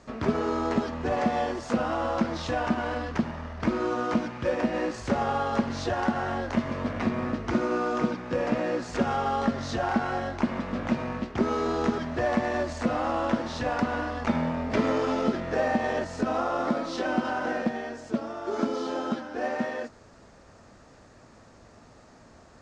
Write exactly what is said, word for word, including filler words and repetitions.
Good day, sunshine. Good day, sunshine. Good day, sunshine. Good day, sunshine. Good day, sunshine. Good day.